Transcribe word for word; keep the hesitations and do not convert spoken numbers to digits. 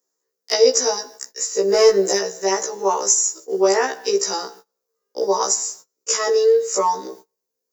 It seemed that was where it was coming from.